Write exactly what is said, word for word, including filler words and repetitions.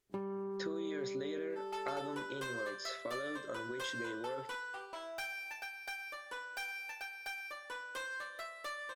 Two years later, album Inwards followed, on which they worked